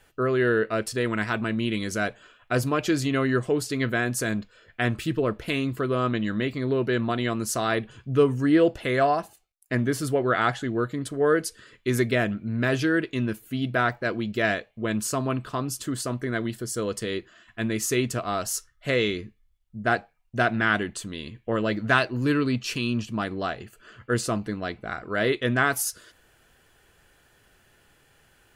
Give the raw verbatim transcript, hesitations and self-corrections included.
earlier uh, today when I had my meeting, is that as much as, you know, you're hosting events and and people are paying for them and you're making a little bit of money on the side, the real payoff, and this is what we're actually working towards, is again measured in the feedback that we get when someone comes to something that we facilitate and they say to us, hey, that that mattered to me, or like that literally changed my life, or something like that, right? And that's